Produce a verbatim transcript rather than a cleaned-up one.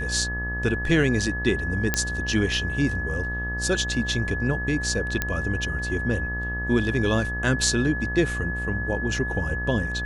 that appearing as it did in the midst of the Jewish and heathen world, such teaching could not be accepted by the majority of men, who were living a life absolutely different from what was required by it.